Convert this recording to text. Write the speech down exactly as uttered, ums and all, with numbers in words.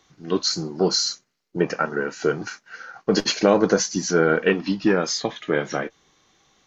nutzen muss mit Unreal fünf. Und ich glaube, dass diese NVIDIA Software-Seite